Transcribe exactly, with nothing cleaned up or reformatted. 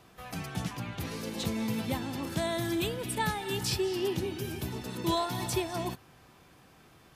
只要和你在一起，我就